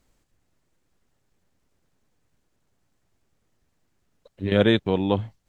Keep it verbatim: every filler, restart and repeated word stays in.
يا ريت والله.